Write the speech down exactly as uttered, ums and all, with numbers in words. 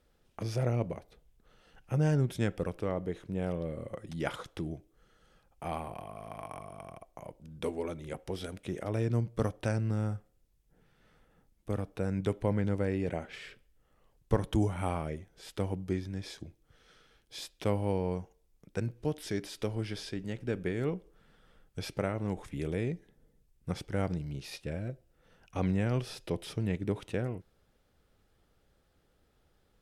a zarábat. A ne nutně proto, abych měl jachtu a, a dovolený a pozemky, ale jenom pro ten, pro ten dopaminový rush, pro tu high z toho biznesu, z toho, ten pocit z toho, že jsi někde byl ve správnou chvíli, na správném místě a měl jsi to, co někdo chtěl.